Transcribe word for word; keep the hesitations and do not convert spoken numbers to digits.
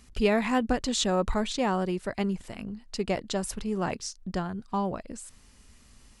Pierre had but to show a partiality for anything to get just what he liked done always.